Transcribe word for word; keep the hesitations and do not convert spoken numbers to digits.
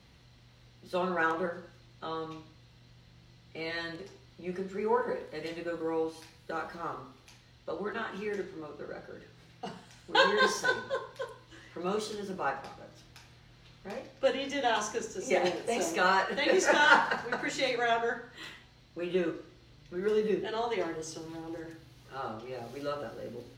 zone rounder, um, and you can pre-order it at indigo girls dot com. But we're not here to promote the record. We're here to sing. Promotion is a byproduct, right? But he did ask us to sing yeah, it. Thanks, so. Scott. Thank you, Scott. We appreciate Rounder. We do. We really do. And all the artists on Rounder. Oh, yeah. We love that label.